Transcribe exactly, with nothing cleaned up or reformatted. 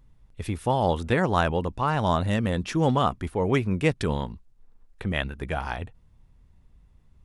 If he falls, they're liable to pile on him and chew him up before we can get to him," commanded the guide.